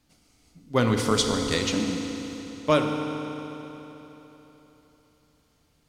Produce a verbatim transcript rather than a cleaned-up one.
when we first were engaging. But